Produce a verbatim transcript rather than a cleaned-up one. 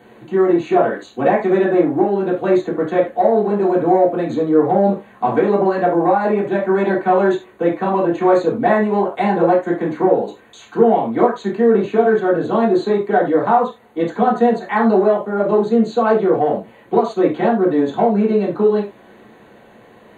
Security shutters. When activated, they roll into place to protect all window and door openings in your home. Available in a variety of decorator colors, they come with a choice of manual and electric controls. Strong York security shutters are designed to safeguard your house, its contents, and the welfare of those inside your home. Plus, they can reduce home heating and cooling.